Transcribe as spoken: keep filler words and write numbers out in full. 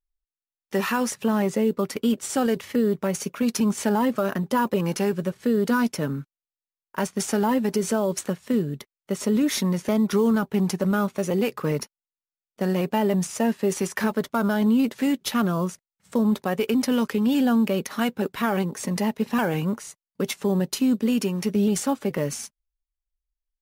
The housefly is able to eat solid food by secreting saliva and dabbing it over the food item. As the saliva dissolves the food, the solution is then drawn up into the mouth as a liquid. The labellum's surface is covered by minute food channels, formed by the interlocking elongate hypopharynx and epipharynx, which form a tube leading to the esophagus.